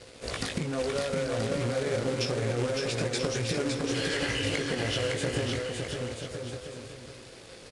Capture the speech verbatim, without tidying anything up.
inaugurar, inaugurar, mucho, inaugurar esta exposición que, como sabéis, se hace